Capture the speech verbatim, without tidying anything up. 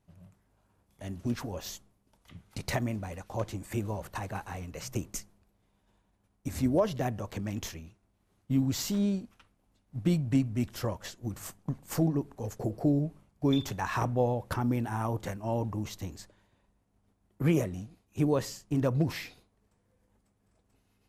and which was determined by the court in favor of Tiger Eye and the state. If you watch that documentary, you will see big, big, big trucks with f full of cocoa going to the harbor, coming out, and all those things. Really, he was in the bush.